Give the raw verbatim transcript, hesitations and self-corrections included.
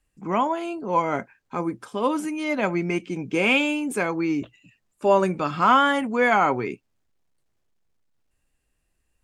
growing, or are we closing it? Are we making gains? Are we falling behind? Where are we?